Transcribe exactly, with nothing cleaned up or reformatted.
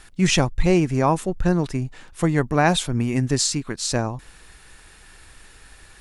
You shall pay the awful penalty for your blasphemy in this secret cell.